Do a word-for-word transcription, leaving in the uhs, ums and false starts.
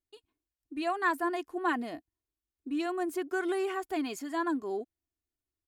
बेयाव नाजानायखौ मानो? बेयो मोनसे गोरलै हास्थायनायसो जानांगौ!